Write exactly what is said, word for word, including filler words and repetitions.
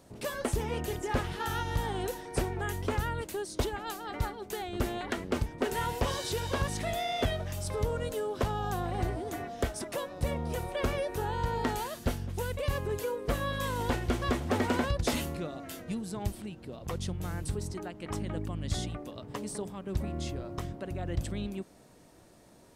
Come take a dive to my Calico's job, baby. When I want your ice cream, spooning you hard. So come pick your flavor, whatever you want. Chica, you's on fleeker, but your mind twisted like a tail up on a sheeper. It's so hard to reach ya, but I got a dream you